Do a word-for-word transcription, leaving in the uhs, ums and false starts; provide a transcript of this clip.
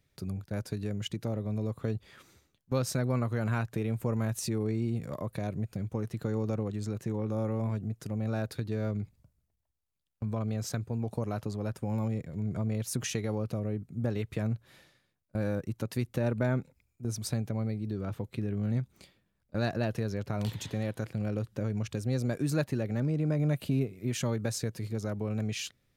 tudunk. Tehát, hogy most itt arra gondolok, hogy valószínűleg vannak olyan háttérinformációi, akár mit tudom, politikai oldalról, vagy üzleti oldalról, hogy mit tudom én, lehet, hogy valamilyen szempontból korlátozva lett volna, ami, amiért szüksége volt arra, hogy belépjen uh, itt a Twitterbe, de ez szerintem majd még idővel fog kiderülni. Le- lehet, hogy ezért állunk kicsit én értetlenül előtte, hogy most ez mi ez, mert üzletileg nem éri meg neki, és ahogy beszéltük, igazából nem is